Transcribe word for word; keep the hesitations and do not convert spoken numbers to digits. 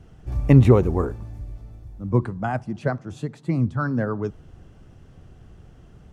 Enjoy the word. The book of Matthew, chapter sixteen. Turn there with